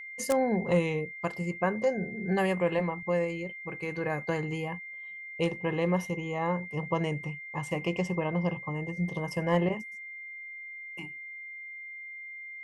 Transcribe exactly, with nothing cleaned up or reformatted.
es un eh, participante, no había problema, puede ir porque dura todo el día. El problema sería un ponente, o sea que hay que asegurarnos de los ponentes internacionales. Sí.